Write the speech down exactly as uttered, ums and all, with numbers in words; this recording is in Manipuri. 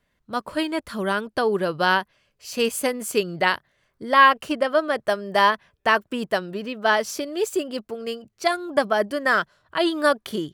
ꯃꯈꯣꯏꯅ ꯊꯧꯔꯥꯡ ꯇꯧꯔꯕ ꯁꯦꯁꯟꯁꯤꯡꯗ ꯂꯥꯛꯈꯤꯗꯕ ꯃꯇꯝꯗ ꯇꯥꯛꯄꯤ ꯇꯝꯕꯤꯔꯤꯕ ꯁꯤꯟꯃꯤꯁꯤꯡꯒꯤ ꯄꯨꯛꯅꯤꯡ ꯆꯪꯗꯕ ꯑꯗꯨꯅ ꯑꯩ ꯉꯛꯈꯤ꯫